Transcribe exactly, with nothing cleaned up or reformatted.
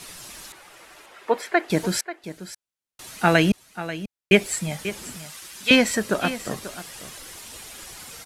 V podstatě to statě to ale jen, ale jen věcně, věcně. Děje se to a to.